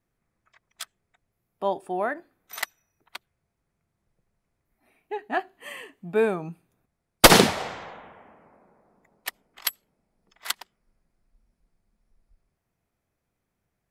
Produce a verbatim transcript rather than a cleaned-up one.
Bolt forward. Boom.